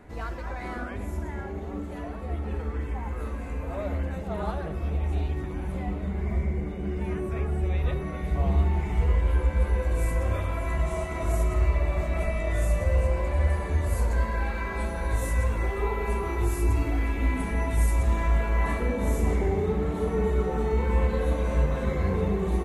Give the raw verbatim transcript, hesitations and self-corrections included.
The underground.